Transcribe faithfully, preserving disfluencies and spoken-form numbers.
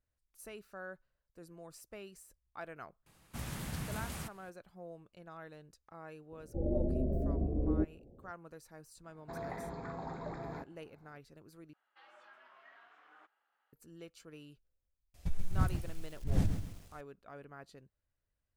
safer, there's more space, I don't know. The last time I was at home in Ireland, I was walking from my grandmother's house to my mum's house uh, late at night, and it was really, it's literally not even a minute walk, I would I would imagine.